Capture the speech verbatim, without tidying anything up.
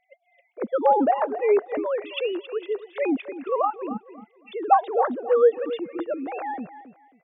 It's all fascinating similar shapes with this strange figure lobby. She's about to watch the village when she sees a man.